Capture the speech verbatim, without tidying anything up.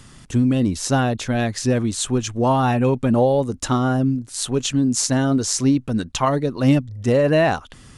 Too many sidetracks, every switch wide open all the time, switchman sound asleep and the target lamp dead out.